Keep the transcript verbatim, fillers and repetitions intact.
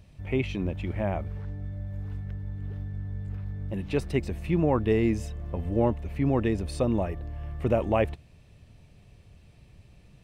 anticipation that you have. And it just takes a few more days of warmth, a few more days of sunlight for that life to